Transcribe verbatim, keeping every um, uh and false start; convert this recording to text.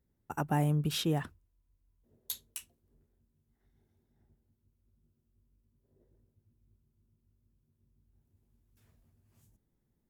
a bayan bishiya.